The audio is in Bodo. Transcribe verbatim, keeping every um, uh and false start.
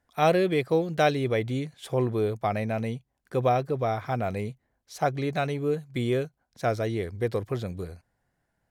आरो बेखौ दालि बायदि झलबो बानायनानै गोबा गोबा हानानै साग्लिनानैबो बेयो जाजायो बेदरफोरजोंबो।